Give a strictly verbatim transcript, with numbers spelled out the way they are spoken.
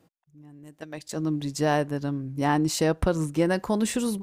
Ya ne demek canım, rica ederim. Yani şey yaparız, gene konuşuruz